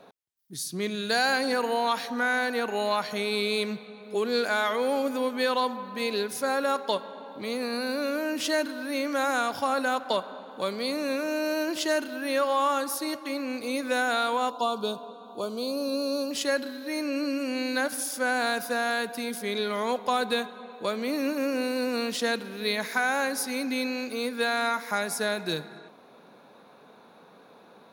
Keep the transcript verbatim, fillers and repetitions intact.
بسم الله الرحمن الرحيم قل أعوذ برب الفلق من شر ما خلق ومن شر غاسق إذا وقب ومن شر النفاثات في العقد ومن شر حاسد إذا حسد